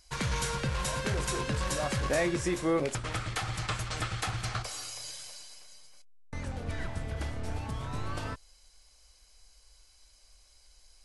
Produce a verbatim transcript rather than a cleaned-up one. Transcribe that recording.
Thank you, Sifu.